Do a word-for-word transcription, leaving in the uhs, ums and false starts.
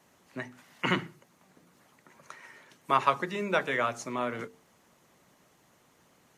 ねまあ白人だけが集まる